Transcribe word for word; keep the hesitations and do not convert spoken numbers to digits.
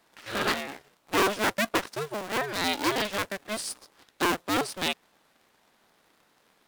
Euh, je vois pas partout non plus, mais elle, elle joue un peu plus en pause, mais